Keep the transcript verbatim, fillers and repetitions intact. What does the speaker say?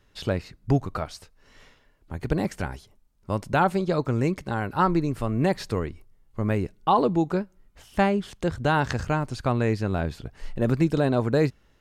slash boekenkast. Maar ik heb een extraatje. Want daar vind je ook een link naar een aanbieding van Nextory, waarmee je alle boeken vijftig dagen gratis kan lezen en luisteren. En dan hebben we het niet alleen over deze,